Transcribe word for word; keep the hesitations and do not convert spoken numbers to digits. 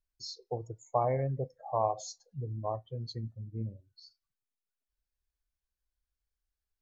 of the firing that caused the Martians inconvenience.